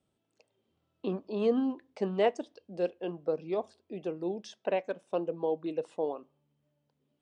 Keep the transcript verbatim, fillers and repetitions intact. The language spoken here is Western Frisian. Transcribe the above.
Ynienen knetteret der in berjocht út de lûdsprekker fan de mobilefoan.